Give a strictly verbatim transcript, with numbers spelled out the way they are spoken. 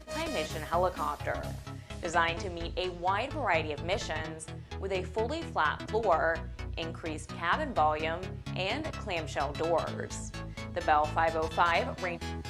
multi-mission helicopter, designed to meet a wide variety of missions with a fully flat floor, increased cabin volume, and clamshell doors. The Bell five oh five ranges